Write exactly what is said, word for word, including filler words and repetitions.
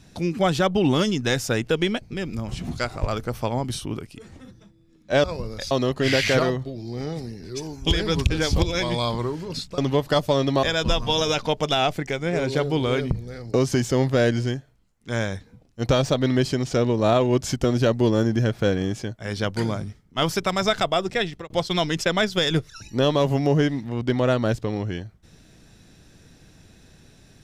com, com a Jabulani dessa aí também... Não, deixa eu ficar calado que eu ia falar um absurdo aqui. É, não, é não, que eu ainda quero... Jabulani, eu lembro da Jabulani. Palavra, eu gostava. Eu não vou ficar falando uma... Era da bola da Copa da África, né? Era Jabulani. Lembro, lembro. Vocês são velhos, hein? É. Eu tava sabendo mexer no celular, o outro citando Jabulani de referência. É, Jabulani. Mas você tá mais acabado que a gente, proporcionalmente você é mais velho. Não, mas eu vou morrer, vou demorar mais pra morrer.